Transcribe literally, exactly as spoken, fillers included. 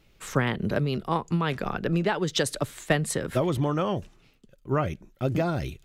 friend. I mean, oh my God. I mean, that was just offensive. That was Morneau. Right. A guy.